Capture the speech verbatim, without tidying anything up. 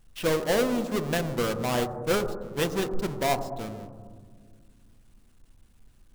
shall always remember my first visit to Boston.